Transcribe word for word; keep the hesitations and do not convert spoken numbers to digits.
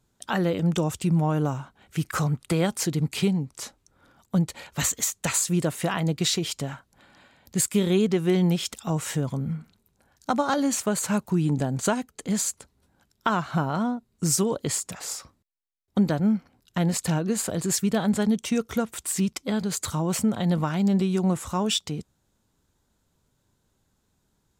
Alle im Dorf die Mäuler. Wie kommt der zu dem Kind? Und was ist das wieder für eine Geschichte? Das Gerede will nicht aufhören. Aber alles, was Hakuin dann sagt, ist: Aha, so ist das. Und dann, eines Tages, als es wieder an seine Tür klopft, sieht er, dass draußen eine weinende junge Frau steht.